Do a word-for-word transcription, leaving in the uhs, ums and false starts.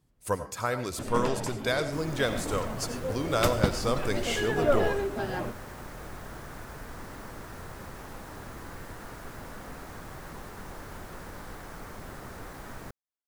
From timeless pearls to dazzling gemstones, Blue Nile has something she'll adore.